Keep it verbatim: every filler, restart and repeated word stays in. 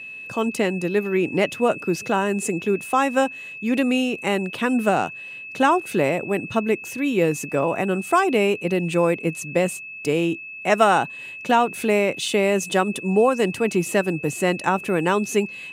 content delivery network whose clients include Fiverr, Udemy, and Canva. Cloudflare went public three years ago, and on Friday, it enjoyed its best day ever. Cloudflare shares jumped more than twenty-seven percent after announcing